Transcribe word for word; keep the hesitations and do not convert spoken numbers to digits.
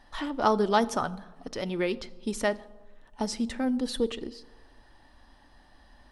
"Have all the lights on, at any rate," he said, as he turned the switches.